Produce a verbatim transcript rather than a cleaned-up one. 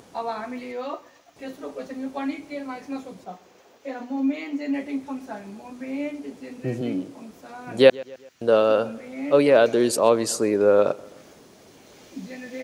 अब हामीले यो तेस्रो क्वेशन यो पनि टेन मार्क्स मा सोध्छ हेर moment जेनरेटिङ function moment जेनरेटिङ function yeah the oh yeah there's obviously the